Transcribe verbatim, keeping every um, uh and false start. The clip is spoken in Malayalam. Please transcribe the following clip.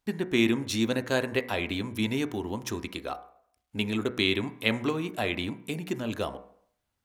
ന്റെ പേരും ജീവനക്കാരന്റെ ഐഡിയും വിനയപൂർവ്വം ചോദിക്കുക. നിങ്ങളുടെ പേരും എംപ്ലോയീ ഐഡിയും എനിക്ക് നൽകാമോ?